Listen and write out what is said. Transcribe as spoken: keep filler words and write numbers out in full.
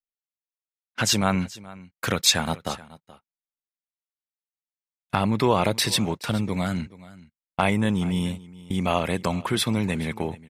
하지만 그렇지 않았다. 아무도 알아채지 못하는 동안 아이는 이미 이 마을에 넝쿨 손을 내밀고